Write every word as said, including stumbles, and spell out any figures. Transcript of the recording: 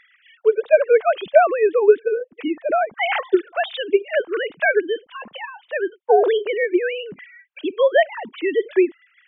With the Center for the Conscious Family is always the piece that I, I asked this question because when I started this podcast, I was only interviewing people that had two to three